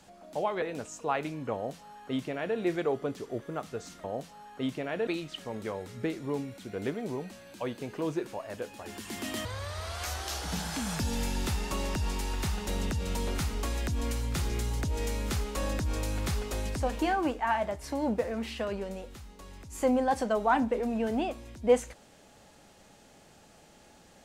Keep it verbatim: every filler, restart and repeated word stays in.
or what we're in a sliding door, that you can either leave it open to open up the store, that you can either face from your bedroom to the living room, or you can close it for added privacy. So here we are at a two-bedroom show unit. Similar to the one-bedroom unit, this